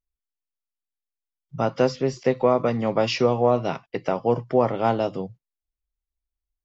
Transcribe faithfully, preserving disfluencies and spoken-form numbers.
Bataz bestekoa baino baxuagoa da eta gorpu argala du.